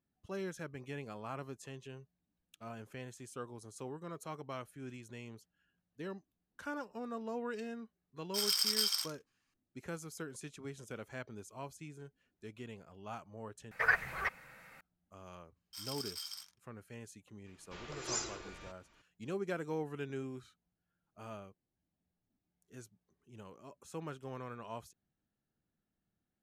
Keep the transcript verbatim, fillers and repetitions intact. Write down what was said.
players have been getting a lot of attention uh, in fantasy circles, and so we're going to talk about a few of these names. They're kind of on the lower end, the lower tiers, but because of certain situations that have happened this offseason, they're getting a lot more attention, uh, notice from the fantasy community. So we're going to talk about this, guys. You know, we got to go over the news. Uh, is you know so much going on in the offseason.